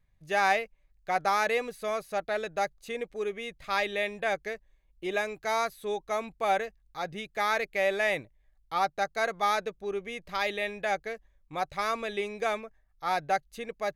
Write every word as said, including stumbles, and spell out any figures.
जाहि कदारेमसँ सटल दक्षिण पूर्वी थाईलैंडक इलंकासोकमपर अधिकार कयलनि आ तकर बाद पूर्वी थाईलैंडक मथामलिंगम आ दक्षिण